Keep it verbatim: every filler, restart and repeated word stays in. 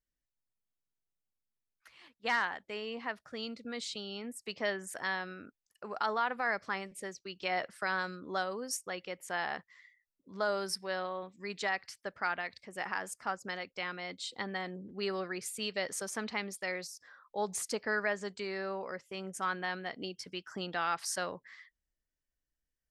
Yeah, they have cleaned machines because um, w- a lot of our appliances we get from Lowe's. Like it's a Lowe's will reject the product because it has cosmetic damage, and then we will receive it. So sometimes there's old sticker residue or things on them that need to be cleaned off. So